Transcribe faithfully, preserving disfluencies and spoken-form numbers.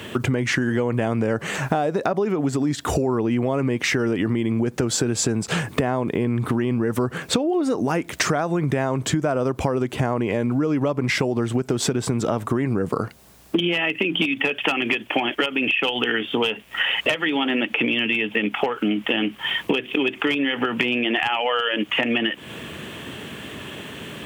to make sure you're going down there. Uh, I believe it was at least quarterly. You want to make sure that you're meeting with those citizens down in Green River. So what was it like traveling down to that other part of the county and really rubbing shoulders with those citizens of Green River? Yeah, I think you touched on a good point. Rubbing shoulders with everyone in the community is important. And with, with Green River being an hour and ten minute